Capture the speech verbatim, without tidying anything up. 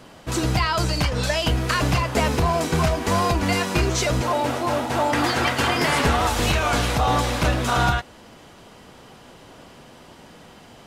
two thousand and late, I got that boom, boom, boom, that future boom, boom, boom. Let me get in that. Off your open mind.